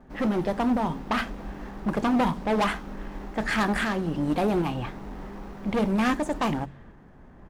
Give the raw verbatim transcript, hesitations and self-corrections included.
คือมันก็ต้องบอกปะมันก็ต้องบอกปะวะจะค้างคาอยู่อย่างนี้ได้ยังไงอะเดือนหน้าก็จะแต่งแล้ว